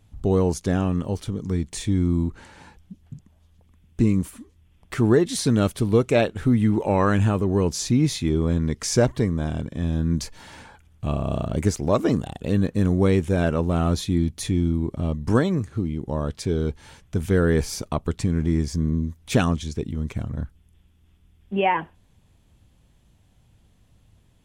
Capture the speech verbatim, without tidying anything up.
boils down ultimately to being f- courageous enough to look at who you are and how the world sees you, and accepting that, and uh, I guess loving that in in a way that allows you to uh, bring who you are to the various opportunities and challenges that you encounter. Yeah.